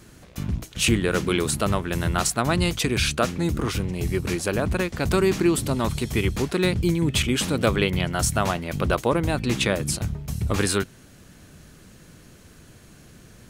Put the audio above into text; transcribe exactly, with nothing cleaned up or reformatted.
Чиллеры были установлены на основание через штатные пружинные виброизоляторы, которые при установке перепутали и не учли, что давление на основание под опорами отличается. В результате